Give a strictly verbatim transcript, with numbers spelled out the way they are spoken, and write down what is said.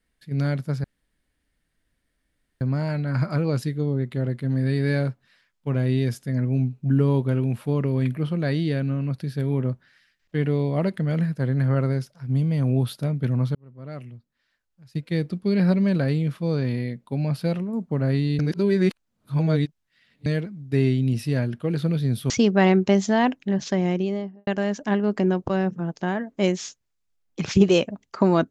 cocinar esta se- semana, algo así como que, que ahora que me dé ideas por ahí este, en algún blog, algún foro o incluso la I A, no, no estoy seguro. Pero ahora que me hablas de tallarines verdes, a mí me gustan, pero no sé prepararlos. Así que tú podrías darme la info de cómo hacerlo por ahí. Cómo tener de inicial, ¿cuáles son los insumos? Sí, para empezar, los tallarines verdes, algo que no puede faltar es el fideo, como